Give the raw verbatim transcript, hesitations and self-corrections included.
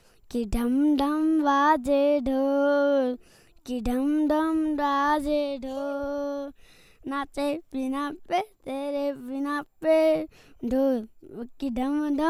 कि ढम ढम बाजे ढोल, कि ढम ढम बाजे ढोल, नाचे बिना पे तेरे बिना पे ढोल, कि ढम ढम